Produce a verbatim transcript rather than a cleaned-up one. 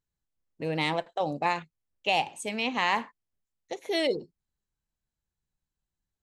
ดูนะว่าตรงป่ะแกะใช่ไหมคะก็คือ